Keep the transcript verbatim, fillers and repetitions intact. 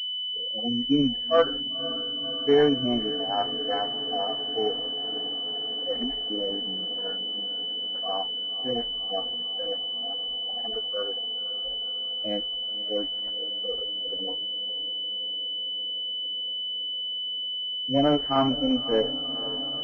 And these are very handy to have uh, for insulating uh, and uh, and one of the common things that